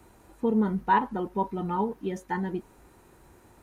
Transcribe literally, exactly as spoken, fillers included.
Formen part del Poble Nou i estan habitats.